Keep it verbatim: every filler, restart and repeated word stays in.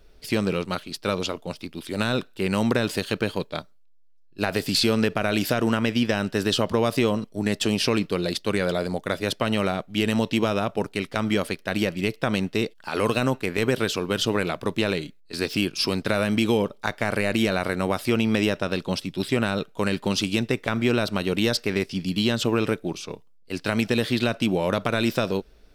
de los magistrados al Constitucional que nombra el C G P J. La decisión de paralizar una medida antes de su aprobación, un hecho insólito en la historia de la democracia española, viene motivada porque el cambio afectaría directamente al órgano que debe resolver sobre la propia ley. Es decir, su entrada en vigor acarrearía la renovación inmediata del Constitucional con el consiguiente cambio en las mayorías que decidirían sobre el recurso. El trámite legislativo ahora paralizado